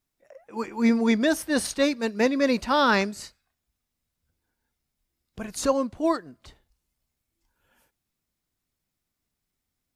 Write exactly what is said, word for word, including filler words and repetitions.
We, we, we miss this statement many, many times, but it's so important.